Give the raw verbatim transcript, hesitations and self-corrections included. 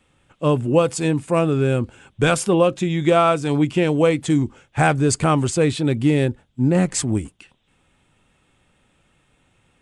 of what's in front of them. Best of luck to you guys, and we can't wait to have this conversation again next week.